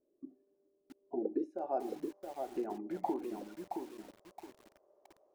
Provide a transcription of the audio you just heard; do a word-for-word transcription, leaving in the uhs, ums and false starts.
En Bessarabie et en Bucovine, en Bucovine, en Bucovine.